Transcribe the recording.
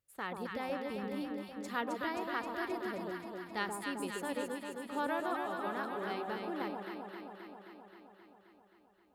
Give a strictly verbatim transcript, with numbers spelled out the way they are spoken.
ଶାଢ଼ୀଟାଏ ପିନ୍ଧି ଝାଡ଼ୁଟାଏ ହାତରେ ଧରି ଦାସୀ ବେଶରେ ଘରର ଅଗଣା ଓଳାଇବାକୁ ଲାଗିଲା।